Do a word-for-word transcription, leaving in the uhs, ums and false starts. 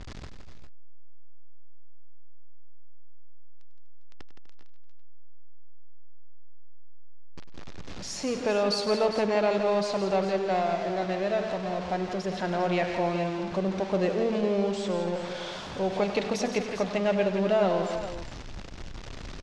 Sí, pero suelo tener algo saludable en la, en la nevera, como palitos de zanahoria con, con un poco de hummus o, o cualquier cosa que contenga verdura o